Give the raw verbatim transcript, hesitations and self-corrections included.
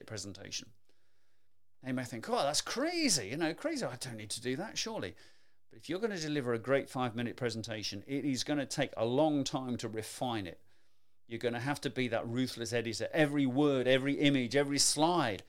presentation. Now you may think, oh, that's crazy, you know, crazy. I don't need to do that, surely. But if you're going to deliver a great five-minute presentation, it is going to take a long time to refine it. You're going to have to be that ruthless editor. Every word, every image, every slide